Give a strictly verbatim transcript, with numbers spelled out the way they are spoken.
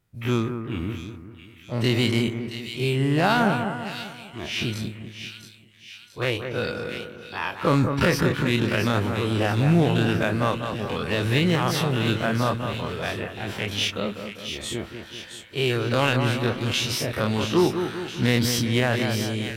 deux, D V D. Et là, j'ai dit, ouais, euh, comme presque tous les De Palma, vous voyez l'amour de De Palma pour la vénération de De Palma pour Alfred Hitchcock, bien sûr. Et euh, dans la musique de Koichi Sakamoto, même s'il y a des